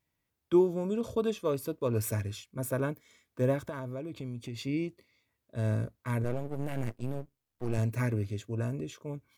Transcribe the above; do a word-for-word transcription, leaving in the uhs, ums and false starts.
دومی رو خودش وایستاد بالا سرش. مثلا درخت اولو که میکشید اردلان گفت نه نه اینو بلندتر بکش، بلندش کن.